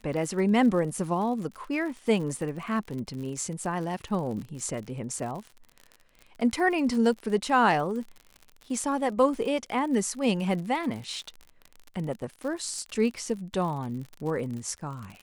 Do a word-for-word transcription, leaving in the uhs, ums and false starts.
but as a remembrance of all the queer things that have happened to me since I left home," he said to himself. And turning to look for the child, he saw that both it and the swing had vanished, and that the first streaks of dawn were in the sky.